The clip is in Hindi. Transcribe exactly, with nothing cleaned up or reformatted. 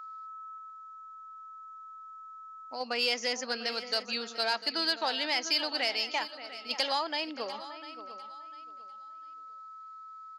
ओ भाई, ऐसे ऐसे बंदे मतलब यूज करो। आपके तो उधर कॉलोनी में ऐसे ही लोग रह रहे हैं क्या? निकलवाओ ना इनको।